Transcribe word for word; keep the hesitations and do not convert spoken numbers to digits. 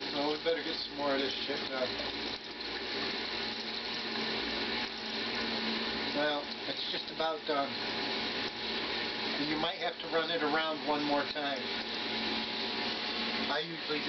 Well, we better get some more of this shit done. Well, it's just about done. And you might have to run it around one more time. I usually do.